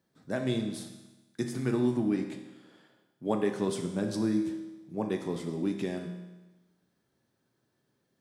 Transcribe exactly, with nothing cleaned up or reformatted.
That means it's the middle of the week, one day closer to men's league, one day closer to the weekend.